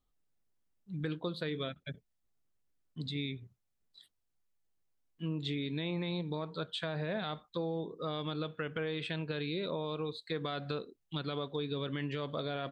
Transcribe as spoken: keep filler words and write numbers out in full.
बिल्कुल सही बात है। जी। जी नहीं नहीं, बहुत अच्छा है। आप तो अ, मतलब प्रिपरेशन करिए, और उसके बाद मतलब कोई गवर्नमेंट जॉब अगर